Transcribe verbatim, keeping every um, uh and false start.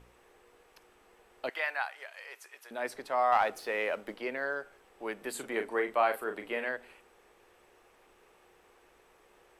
Again, uh, it's, it's a nice guitar. I'd say a beginner would, this would be a great buy for a beginner.